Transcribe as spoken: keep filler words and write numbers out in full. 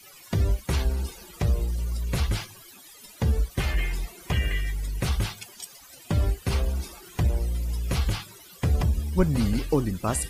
วันนี้โอลิมปัส